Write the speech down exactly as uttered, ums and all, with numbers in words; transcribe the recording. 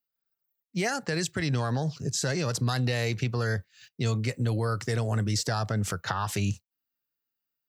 Yeah, that is pretty normal. It's, uh, you know, it's Monday. People are, you know, getting to work. They don't want to be stopping for coffee.